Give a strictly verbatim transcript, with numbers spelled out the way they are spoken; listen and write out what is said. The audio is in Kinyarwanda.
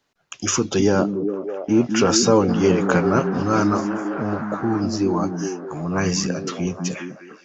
Ifoto ya Ultrasound yerekana umwana umukunzi wa Harmonize atwite.